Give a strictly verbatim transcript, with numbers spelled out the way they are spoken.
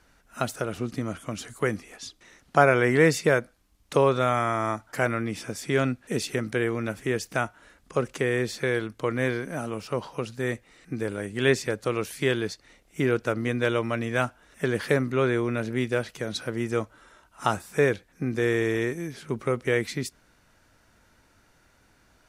hasta las últimas consecuencias. Para la Iglesia, toda canonización es siempre una fiesta porque es el poner a los ojos de, de la Iglesia, a todos los fieles y también de la humanidad, el ejemplo de unas vidas que han sabido hacer de su propia existencia